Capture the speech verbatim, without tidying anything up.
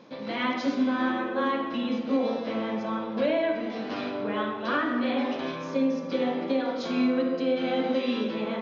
Matches not like these gold bands I'm wearing round my neck. Since death dealt you a deadly hand.